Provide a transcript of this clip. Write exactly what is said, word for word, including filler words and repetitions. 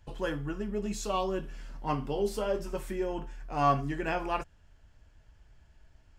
Play really, really solid on both sides of the field. Um, you're going to have a lot of